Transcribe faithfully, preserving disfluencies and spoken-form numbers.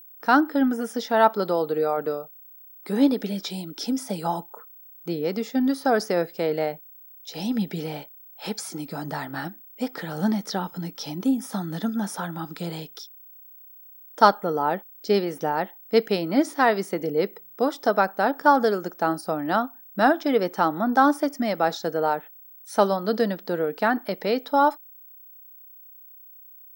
kan kırmızısı şarapla dolduruyordu. "Güvenebileceğim kimse yok," diye düşündü Cersei öfkeyle. "Jaime bile, hepsini göndermem ve kralın etrafını kendi insanlarımla sarmam gerek." Tatlılar, cevizler ve peynir servis edilip boş tabaklar kaldırıldıktan sonra Margaery ve Tommen dans etmeye başladılar. Salonda dönüp dururken epey tuhaf